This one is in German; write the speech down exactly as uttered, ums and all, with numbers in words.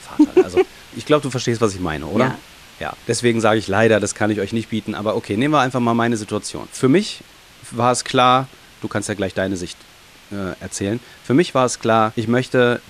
Vater. Also ich glaube, du verstehst, was ich meine, oder? Ja. Ja, deswegen sage ich leider, das kann ich euch nicht bieten. Aber okay, nehmen wir einfach mal meine Situation. Für mich war es klar, du kannst ja gleich deine Sicht äh, erzählen. Für mich war es klar, ich möchte